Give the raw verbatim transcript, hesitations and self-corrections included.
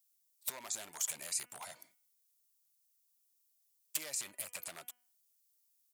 Tuomas Enbusken esipuhe. Tiesin, että tämä